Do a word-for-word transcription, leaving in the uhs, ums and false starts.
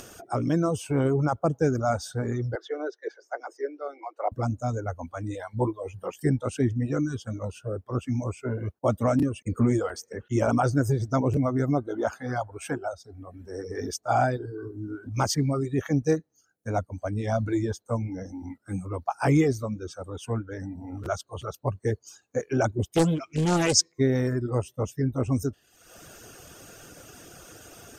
al menos una parte de las inversiones que se están haciendo en otra planta de la compañía en Burgos, doscientos seis millones en los próximos cuatro años, incluido este. Y además necesitamos un gobierno que viaje a Bruselas, en donde está el máximo dirigente de la compañía Bridgestone en, en Europa. Ahí es donde se resuelven las cosas, porque eh, la cuestión no es que los doscientos once